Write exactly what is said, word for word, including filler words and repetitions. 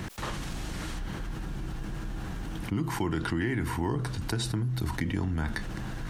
Look for the creative work The Testament of Gideon Mack.